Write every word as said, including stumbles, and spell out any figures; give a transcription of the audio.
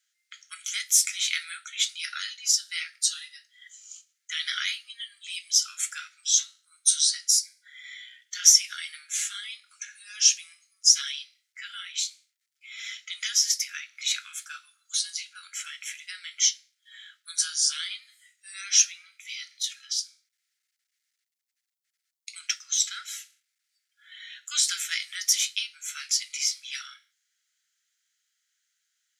Und letztlich ermöglichen dir all diese Werkzeuge, deine eigenen Lebensaufgaben so umzusetzen, dass sie einem fein und höher schwingenden Sein gereichen. Denn das ist die eigentliche Aufgabe hochsensibler und feinfühliger Menschen, unser Sein höher schwingend werden zu lassen. Und Gustav? Gustav verändert sich ebenfalls in diesem Jahr.